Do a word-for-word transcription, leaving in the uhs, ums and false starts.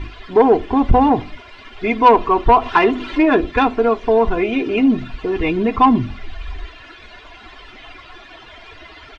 Båke på. Vi båka på alt vi ørka for å få høyet inn før regnet kom.